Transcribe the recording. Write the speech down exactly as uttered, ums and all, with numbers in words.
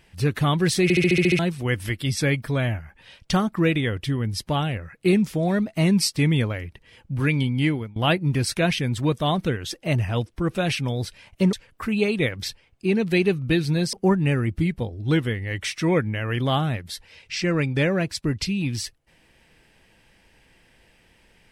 To Conversation Live with Vicki Saint Clair. Talk radio to inspire, inform, and stimulate. Bringing you enlightened discussions with authors and health professionals and creatives, innovative business, ordinary people living extraordinary lives, sharing their expertise